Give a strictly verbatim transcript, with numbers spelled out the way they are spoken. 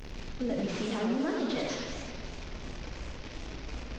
Let's see how you manage it.